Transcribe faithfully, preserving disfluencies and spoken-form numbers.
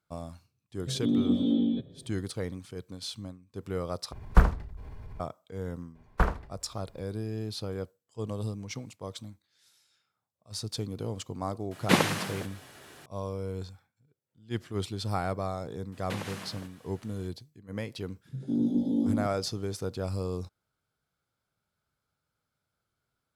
og dyrke eksempel styrketræning, fitness, men det blev jeg ret træt, ja, øhm, ret træt af det, så jeg prøvede noget, der hedder motionsboksning. Og så tænkte jeg, det var sgu meget god cardio-træning. Og øh, lige pludselig så har jeg bare en gammel ven, som åbnede et M M A-gym. Og han har jo altid vidst, at jeg havde